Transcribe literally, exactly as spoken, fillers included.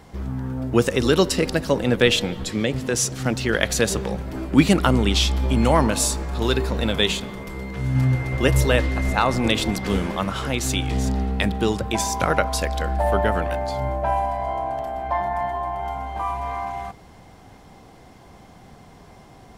With a little technical innovation to make this frontier accessible, we can unleash enormous political innovation. Let's let a thousand nations bloom on the high seas and build a startup sector for government.